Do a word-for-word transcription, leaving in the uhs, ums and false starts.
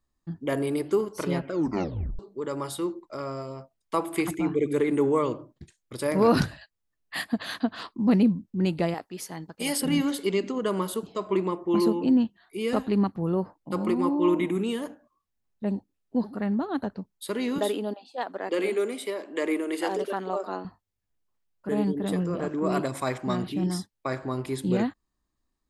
Dan ini tuh ternyata Siap. udah udah masuk uh, top lima puluh Apa? burger in the world. Percaya nggak? Wow. Meni, meni gaya pisan pakai Iya bahasa serius, Inggris. ini tuh udah masuk top lima puluh. Masuk ini, iya, top lima puluh. top lima puluh di dunia. Dan, wah keren banget tuh. Serius. Dari Indonesia berarti. Dari Indonesia, dari Indonesia tuh ada dua. Lokal. Keren, dari Indonesia keren, tuh ada dua, ada Five Monkeys, Five Monkeys ber- yeah.